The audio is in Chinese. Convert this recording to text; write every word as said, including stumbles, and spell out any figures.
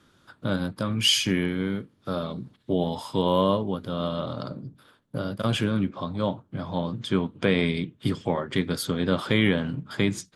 呃，当时呃，我和我的呃当时的女朋友，然后就被一伙儿这个所谓的黑人黑